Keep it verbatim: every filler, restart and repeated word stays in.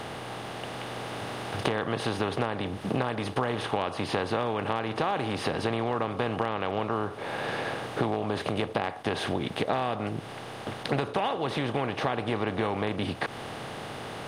Garrett misses those nineties Brave squads, he says. Oh, and hotty toddy, he says. Any word on Ben Brown? I wonder who Ole Miss can get back this week. Um, the thought was he was going to try to give it a go. Maybe he could.